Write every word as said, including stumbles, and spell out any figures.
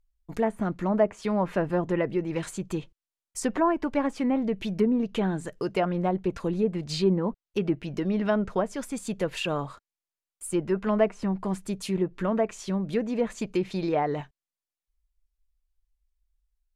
On place un plan d'action en faveur de la biodiversité. Ce plan est opérationnel depuis deux mille quinze au terminal pétrolier de Djeno et depuis deux mille vingt-trois sur ses sites offshore. Ces deux plans d'action constituent le plan d'action biodiversité filiale.